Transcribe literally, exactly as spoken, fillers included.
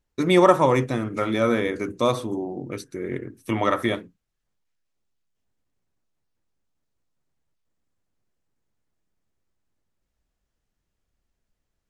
Es mi obra favorita en realidad de, de toda su este, filmografía.